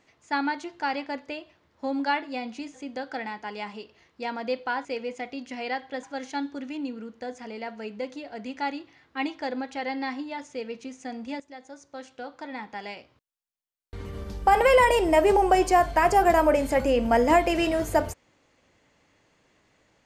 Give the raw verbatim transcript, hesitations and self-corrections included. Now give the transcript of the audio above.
सामाजिक कार्यकर्ते, होमगार्ड यांची सिद्ध करण्यात आले आहे। यामध्ये पाच सेवेसाठी जाहिरात पाच वर्षांपूर्वी निवृत्त झालेल्या वैद्यकीय अधिकारी आणि कर्मचाऱ्यांनाही या सेवेची संधी असल्याचं स्पष्ट करण्यात आलंय। पनवेल आणि नवी मुंबईच्या ताज्या घडामोडींसाठी मल्हार टीव्ही न्यूज सबस्क्राइब